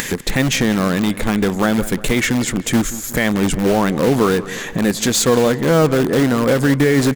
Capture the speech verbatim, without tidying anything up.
of tension or any kind of ramifications from two families warring over it, and it's just sort of like, oh, the, you know, every day is a